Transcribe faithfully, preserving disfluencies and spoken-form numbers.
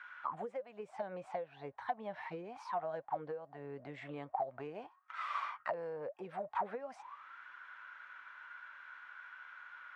Vous avez laissé un message, vous avez très bien fait, sur le répondeur de, de Julien Courbet. Euh, et vous pouvez aussi...